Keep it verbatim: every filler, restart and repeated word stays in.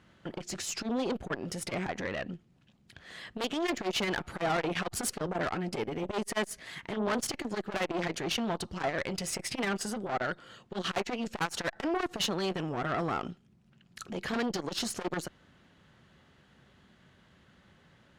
It's extremely important to stay hydrated. Making hydration a priority helps us feel better on a day-to-day basis, and one stick of Liquid I V Hydration Multiplier into sixteen ounces of water will hydrate you faster and more efficiently than water alone. They come in delicious flavors